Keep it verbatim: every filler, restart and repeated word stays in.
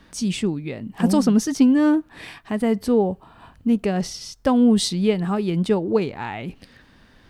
技术员，他做什么事情呢？他在做那个动物实验，然后研究胃癌。